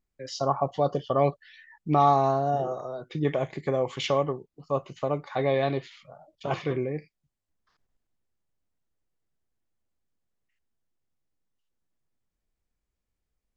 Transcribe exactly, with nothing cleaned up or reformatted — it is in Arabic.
الصراحة في وقت الفراغ، مع تجيب أكل كده وفشار وتقعد تتفرج حاجة يعني في, في آخر الليل.